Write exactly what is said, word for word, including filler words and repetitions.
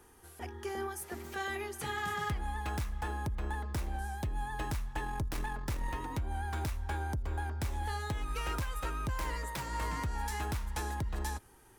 Like it was the first time.